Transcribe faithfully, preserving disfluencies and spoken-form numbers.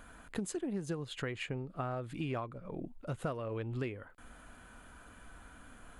Consider his illustration of Iago, Othello, and Lear.